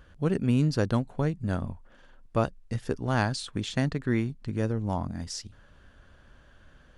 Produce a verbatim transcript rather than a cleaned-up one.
What it means I don't quite know, but if it lasts we shan't agree together long, I see.